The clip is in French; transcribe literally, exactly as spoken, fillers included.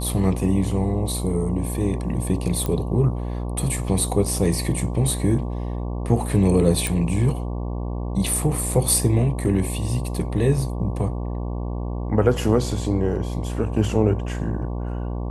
son intelligence, euh, le fait, le fait qu'elle soit drôle. Toi, tu penses quoi de ça? Est-ce que tu penses que pour qu'une relation dure, il faut forcément que le physique te plaise ou pas? Bah là, tu vois, ça, c'est une, c'est une super question là, que tu,